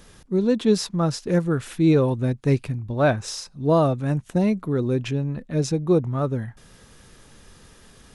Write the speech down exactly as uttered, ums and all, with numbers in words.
Religious must ever feel that they can bless, love, and thank religion as a good mother.